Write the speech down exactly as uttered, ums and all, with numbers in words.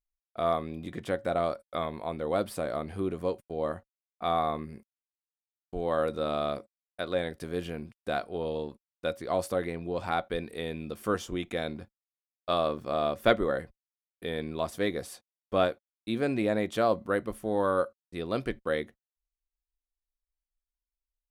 Um, you could check that out um, on their website on who to vote for um, for the Atlantic Division. That will that the All-Star Game will happen in the first weekend of uh, February in Las Vegas. But even the N H L, right before the Olympic break,